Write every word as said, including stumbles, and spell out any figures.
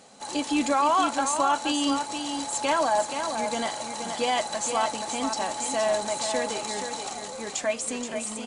If you draw, if you draw a, sloppy a sloppy scallop, scallop you're going to get a sloppy pen tuck, so make sure that your, your tracing is neat.